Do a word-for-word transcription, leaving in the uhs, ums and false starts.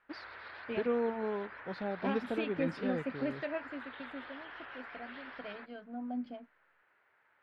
Sí. Pero, o sea, ¿dónde Ah, está la sí, que evidencia los de que... secuestran, se, se- que se están secuestrando entre ellos, no manches.